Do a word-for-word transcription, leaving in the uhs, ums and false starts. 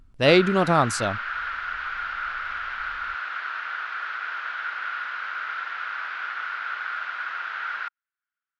They do not answer.